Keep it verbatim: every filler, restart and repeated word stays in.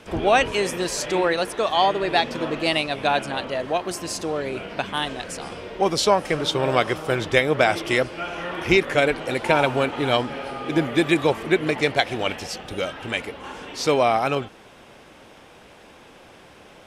What is the story? Let's go all the way back to the beginning of God's Not Dead. What was the story behind that song? Well, the song came to us from one of my good friends, Daniel Bastia. He had cut it, and it kind of went, you know, it didn't, it didn't go, it didn't make the impact he wanted to to, go, to make it. So uh, I know